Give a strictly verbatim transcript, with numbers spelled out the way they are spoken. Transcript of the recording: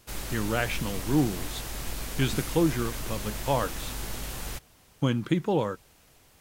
irrational rules is the closure of public parks. When people are